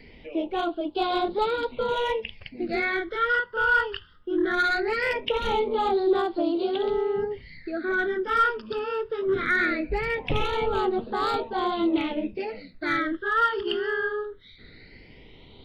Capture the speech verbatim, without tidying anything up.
So don't forget that boy, forget that boy. You know that boy's got enough for you. You're holding back tears in your eyes. That boy wanna fight, but I never did stand for you.